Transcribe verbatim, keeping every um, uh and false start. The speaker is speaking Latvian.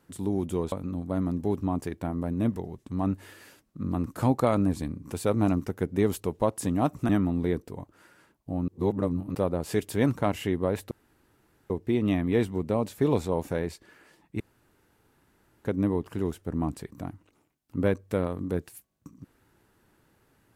lūdzos, nu, vai man būt mācītājiem vai nebūt. Man, man kaut kā, nezinu, tas apmēram tā, ka Dievs to paciņu atņem un lieto. Un dobra un tādā sirds vienkāršībā es to, to pieņēmu, ja es būtu daudz filozofējis, kad nebūtu kļūst par mācītāju. Bet, bet